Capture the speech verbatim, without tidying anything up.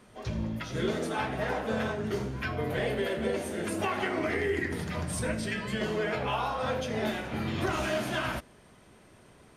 She looks like heaven, but maybe this is fucking leaves. Said she'd do it all again. Promise not.